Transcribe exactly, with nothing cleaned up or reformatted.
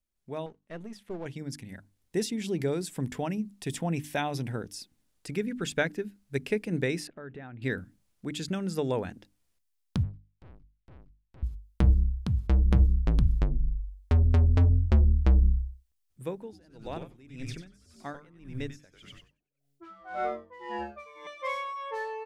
Well, at least for what humans can hear. This usually goes from twenty to twenty thousand hertz. To give you perspective, the kick and bass are down here, which is known as the low end. Vocals and a lot of leading instruments are in the midsection.